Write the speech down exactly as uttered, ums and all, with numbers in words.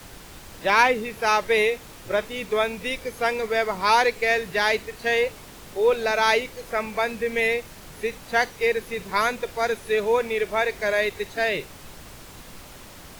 जाहि हिसाबे प्रतिद्वंदीक संग व्यवहार कयल जाइत छै ओ लड़ाइक संबंधमे शिक्षक केर सिद्धांत पर सेहो निर्भर करैत छै।